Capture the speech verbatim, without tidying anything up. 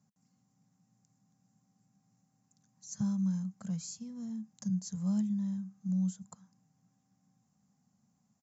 самая красивая танцевальная музыка